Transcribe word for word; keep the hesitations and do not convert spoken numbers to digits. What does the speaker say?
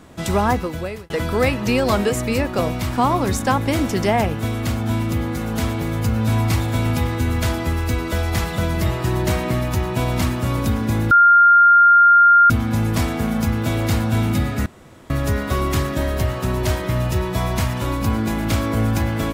Drive away with a great deal on this vehicle. Call or stop in today.